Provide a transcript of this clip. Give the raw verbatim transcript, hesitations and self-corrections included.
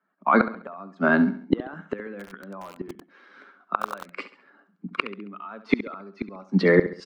I got my dogs, man. Yeah, they're there for oh, dude. I like okay, dude. I have two. I got two Boston Terriers.